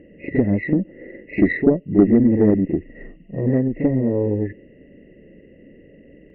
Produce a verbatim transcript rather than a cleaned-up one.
inspiration chez soi devienne une réalité. En même temps, euh,